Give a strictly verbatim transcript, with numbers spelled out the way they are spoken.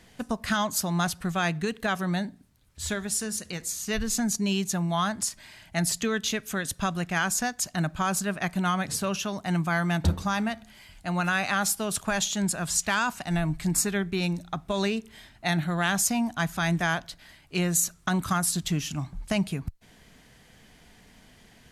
Municipal council must provide good government services, its citizens' needs and wants, and stewardship for its public assets, and a positive economic, social, and environmental climate. And when I ask those questions of staff and am considered being a bully and harassing, I find that is unconstitutional. Thank you.